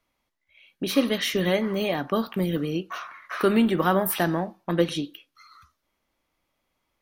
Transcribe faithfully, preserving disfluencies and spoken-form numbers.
Michel Verschueren naît à Boortmeerbeek, commune du Brabant flamand, en Belgique.